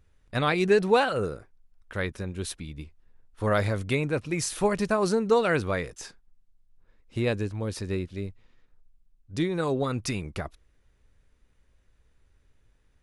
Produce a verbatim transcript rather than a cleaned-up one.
"And I did well," cried Andrew Speedy, "for I have gained at least forty thousand dollars by it." He added more sedately, "Do you know one thing, Captain?